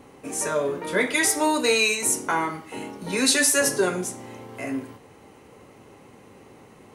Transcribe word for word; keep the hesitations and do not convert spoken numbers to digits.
So drink your smoothies, um, use your systems, and